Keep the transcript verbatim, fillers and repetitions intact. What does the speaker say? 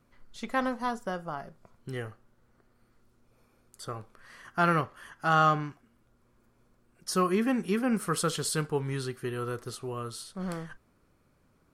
She kind of has that vibe. Yeah. So, I don't know. Um, so even even for such a simple music video that this was, mm-hmm.